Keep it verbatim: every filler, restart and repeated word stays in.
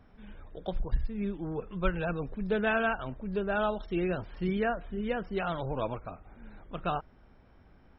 وقفك سيدي وبرنامج كده لا لا أن كده لا لا وقت يجان سيا سيا سيا أنا هو مركا مركا